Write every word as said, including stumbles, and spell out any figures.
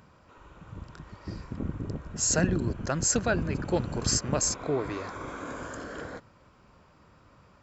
салют танцевальный конкурс московия